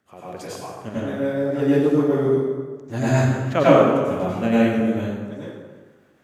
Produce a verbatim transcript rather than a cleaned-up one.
gaat het best wel. En jij doet ook bij de... Ja, ciao.